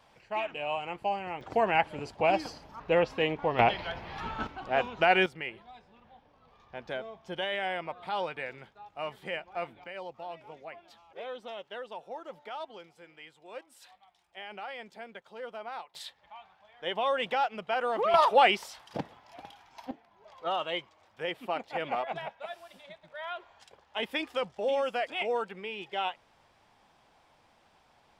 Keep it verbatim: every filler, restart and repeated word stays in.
Troutdale, and I'm following around Cormac for this quest. There's Thane Cormac. That, that is me. And to, today I am a paladin of of Balabog the White. There's a there's a horde of goblins in these woods, and I intend to clear them out. They've already gotten the better of me twice. Oh, they they fucked him up. I think the boar that gored me got